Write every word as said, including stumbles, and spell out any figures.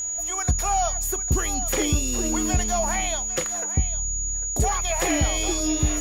You in the club, Supreme Team. We finna go ham. Quack ham.